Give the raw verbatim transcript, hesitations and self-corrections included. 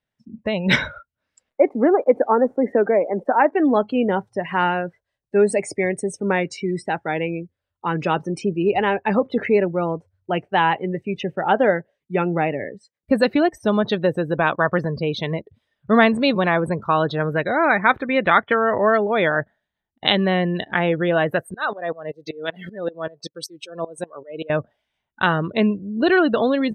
thing. It's really, it's honestly so great. And so I've been lucky enough to have those experiences for my two staff writing um, jobs in T V. And I, I hope to create a world like that in the future for other young writers. Because I feel like so much of this is about representation. It reminds me of when I was in college and I was like, oh, I have to be a doctor or a lawyer. And then I realized that's not what I wanted to do. And I really wanted to pursue journalism or radio. Um, and literally the only reason